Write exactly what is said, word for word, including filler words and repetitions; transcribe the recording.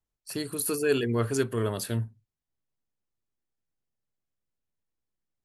Sí, justo es de lenguajes de programación.